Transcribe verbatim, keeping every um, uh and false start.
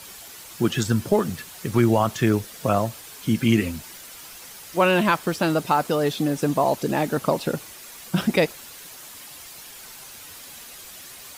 which is important if we want to, well, keep eating. One and a half percent of the population is involved in agriculture. Okay.